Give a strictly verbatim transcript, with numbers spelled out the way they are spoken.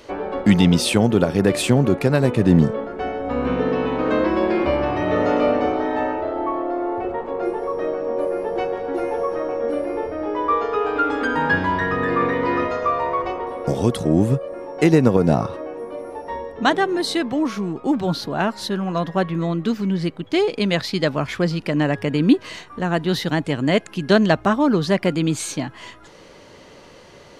Une émission de la rédaction de Canal Académie. On retrouve Hélène Renard. Madame, monsieur, bonjour ou bonsoir, selon l'endroit du monde d'où vous nous écoutez, et merci d'avoir choisi Canal Académie, la radio sur Internet qui donne la parole aux académiciens.